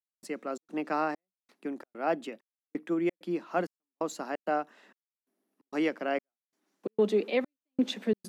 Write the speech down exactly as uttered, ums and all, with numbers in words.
से प्लाज़ा ने कहा है कि उनका राज्य विक्टोरिया की हर संभव सहायता मुहैया कराएगा। We will do everything to